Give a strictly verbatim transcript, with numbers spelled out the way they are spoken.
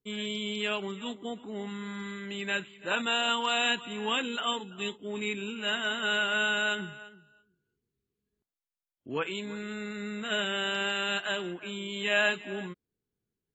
يرزقكم من السماوات والأرض قل الله وإنا أو إياكم